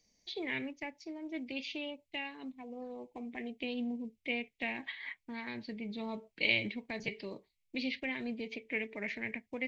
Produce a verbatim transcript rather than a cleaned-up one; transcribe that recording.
বেশি না, আমি চাচ্ছিলাম যে দেশে একটা ভালো কোম্পানিতে এই মুহূর্তে একটা আহ, যদি জব ঢোকা যেত। বিশেষ করে আমি যে সেক্টরে পড়াশোনাটা করেছি